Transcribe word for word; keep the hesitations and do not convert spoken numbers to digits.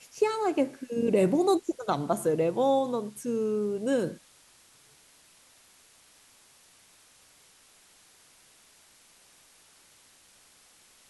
희한하게 그 레버넌트는 안 봤어요. 레버넌트는